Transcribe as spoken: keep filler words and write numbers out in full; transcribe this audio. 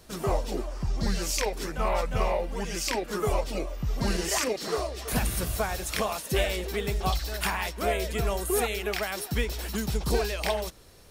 We ain't stopping, nah, nah, we ain't stopping, we ain't stopping. Classified as class A, billing up high grade, you know, say the Rams big, you can call it home.